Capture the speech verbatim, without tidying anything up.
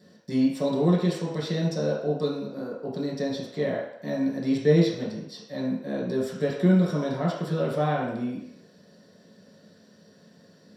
die verantwoordelijk is voor patiënten op een, uh, op een intensive care. En uh, die is bezig met iets. En uh, de verpleegkundige met hartstikke veel ervaring, die